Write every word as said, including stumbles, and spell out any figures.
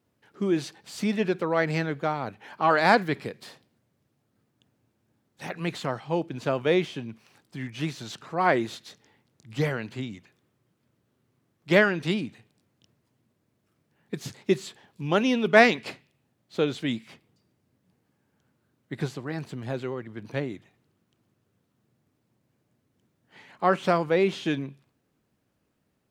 who is seated at the right hand of God, our advocate. That makes our hope and salvation through Jesus Christ guaranteed. Guaranteed. It's, it's money in the bank, so to speak, because the ransom has already been paid. Our salvation